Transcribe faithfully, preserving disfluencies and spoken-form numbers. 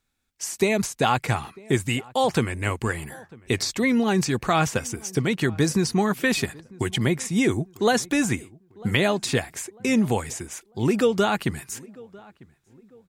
Stamps dot com is the ultimate no-brainer. It streamlines your processes to make your business more efficient, which makes you less busy. Mail checks, invoices, legal documents.